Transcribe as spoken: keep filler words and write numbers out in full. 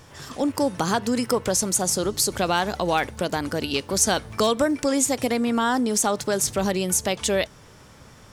उनको बहादुरीको प्रशंसा स्वरूप शुक्रबार अवार्ड प्रदान गरिएको छ। गोल्बर्न पुलिस एकाडेमीमा न्यू साउथ वेल्स प्रहरी इन्स्पेक्टर